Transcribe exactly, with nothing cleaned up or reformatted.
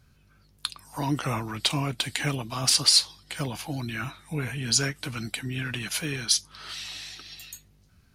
Ronco retired to Calabasas, California, where he is active in community affairs.